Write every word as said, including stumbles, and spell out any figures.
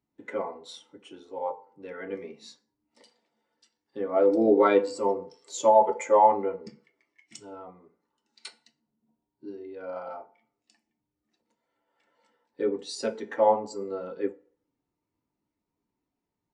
the cons, which is like their enemies. Anyway, the war wages on Cybertron and um, the uh, evil Decepticons and the